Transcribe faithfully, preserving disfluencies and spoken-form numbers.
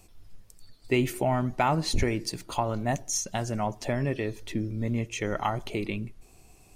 They form balustrades of colonnettes as an alternative to miniature arcading.